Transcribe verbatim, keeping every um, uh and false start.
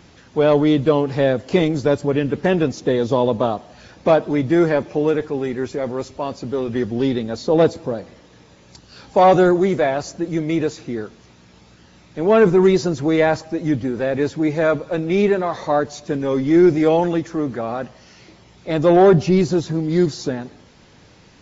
Well, we don't have kings. That's what Independence Day is all about. But we do have political leaders who have a responsibility of leading us. So let's pray. Father, we've asked that you meet us here. And one of the reasons we ask that you do that is we have a need in our hearts to know you, the only true God, and the Lord Jesus whom you've sent.